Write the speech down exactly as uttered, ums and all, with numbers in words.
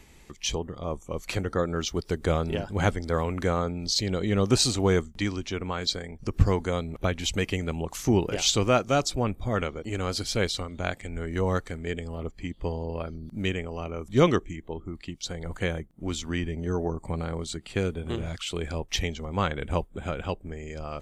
of children of, of kindergartners with the gun, yeah. having their own guns. You know, you know, this is a way of delegitimizing the pro-gun by just making them look foolish. Yeah. So that that's one part of it. You know, as I say, so I'm back in New York. I'm meeting a lot of people. I'm meeting a lot of younger people who keep saying, "Okay, I was reading your work when I was a kid, and mm. it actually helped change my mind. It helped it helped me uh,